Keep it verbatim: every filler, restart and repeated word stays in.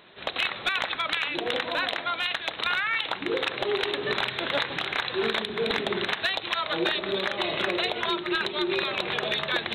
Basketball matches. Basketball matches flying. Thank you all for thanking me. Thank you all for not walking on the